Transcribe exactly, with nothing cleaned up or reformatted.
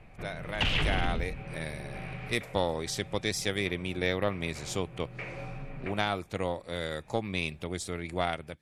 radicale, eh, e poi se potessi avere mille euro al mese sotto un altro eh, commento, questo riguarda